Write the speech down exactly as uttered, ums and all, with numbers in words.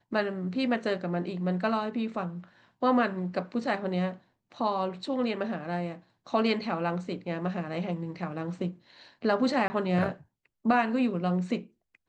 มัน พี่มาเจอกับมันอีก มันก็เล่าให้พี่ฟังว่ามันกับผู้ชายคนเนี้ย พอช่วงเรียนมหาลัยอะ เขาเรียนแถวรังสิตไง มหาลัยแห่งหนึ่งแถวรังสิต แล้วผู้ชายคนเนี้ย ครับ บ้านก็อยู่รังสิต